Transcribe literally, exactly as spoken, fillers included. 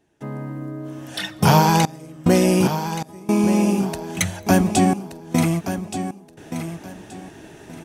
I may, I may, I'm doing